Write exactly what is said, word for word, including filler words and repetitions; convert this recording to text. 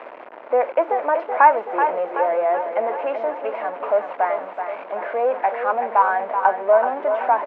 There isn't much privacy in these areas, and the patients become close friends and create a common bond of learning to trust